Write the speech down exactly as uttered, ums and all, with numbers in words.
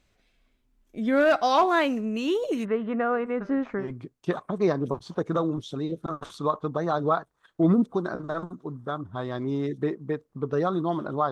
You're all I need, you know, and it's just ك- حاجة يعني بسيطة كده ومثالية في نفس الوقت تضيع الوقت وممكن أنام قدامها، يعني ب- بت- بتضيع لي نوع من أنواع